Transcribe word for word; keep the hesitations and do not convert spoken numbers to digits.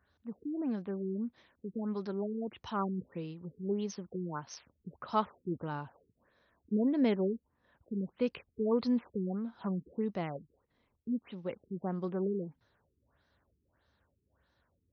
The ceiling of the room resembled a large palm tree with leaves of glass, of costly glass, and in the middle, from a thick golden stem, hung two beds, each of which resembled a lily.